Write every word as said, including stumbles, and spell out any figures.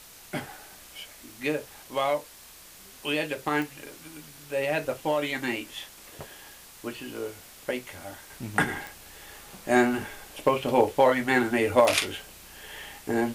Good. Well, we had to find, they had the forty M eights, which is a freight car, mm-hmm. and it's supposed to hold forty men and eight horses. And